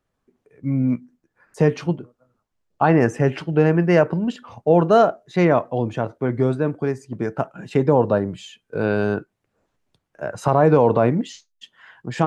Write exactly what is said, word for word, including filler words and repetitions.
m, Selçuklu aynen Selçuklu döneminde yapılmış. Orada şey ya- olmuş artık böyle gözlem kulesi gibi ta- şeyde oradaymış. Ee, e, saray da oradaymış.